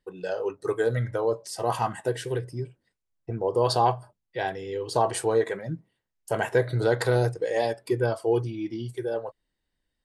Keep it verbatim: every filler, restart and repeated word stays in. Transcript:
والبروجرامينج دوت صراحة محتاج شغل كتير. الموضوع صعب يعني، وصعب شوية كمان. فمحتاج مذاكرة، تبقى قاعد كده فاضي ليه كده